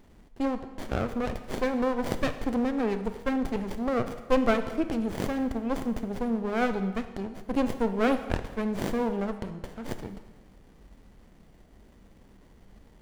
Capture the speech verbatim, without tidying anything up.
The old child might show more respect to the memory of the friend he has lost than by keeping his friend to listen to his own wild invective against the wife that friend so loved and trusted.